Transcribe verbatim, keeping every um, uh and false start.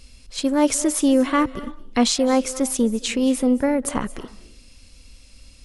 She likes to see you happy, as she likes to see the trees and birds happy.